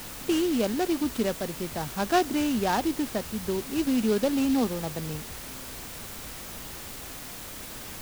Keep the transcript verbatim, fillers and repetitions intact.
Tea ಎಲ್ಲರಿಗೂ ಚಿರಪರಿಚಿತ. ಹಾಗಾದ್ರೆ ಯಾರಿದು ಸತ್ತಿದ್ದು ಈ ವಿಡಿಯೋದಲ್ಲಿ ನೋಡೋಣ ಬನ್ನಿ.